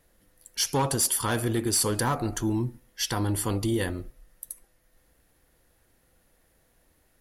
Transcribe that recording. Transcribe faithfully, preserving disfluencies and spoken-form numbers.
Sport ist freiwilliges Soldatentum stammen von Diem.